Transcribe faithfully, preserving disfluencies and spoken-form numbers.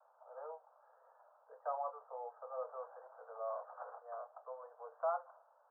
Adeu. Diciamo adesso fermato ferito della compagnia Tono in Bolsan.